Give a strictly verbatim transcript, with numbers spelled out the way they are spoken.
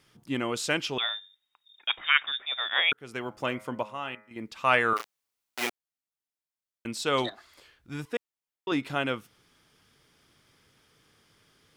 you know, essentially because they were playing from behind the entire. And so yeah. the thing really kind of